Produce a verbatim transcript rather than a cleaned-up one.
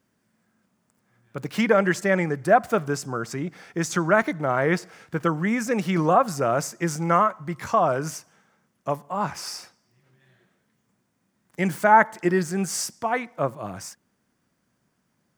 But the key to understanding the depth of this mercy is to recognize that the reason he loves us is not because of us. In fact, it is in spite of us.